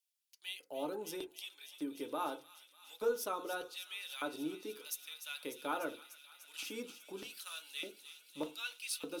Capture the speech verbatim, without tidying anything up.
औरंगजेब की मृत्यु के बाद मुगल साम्राज्य में राजनीतिक अस्थिरता के कारण मुर्शीद कुली खान ने बंगाल की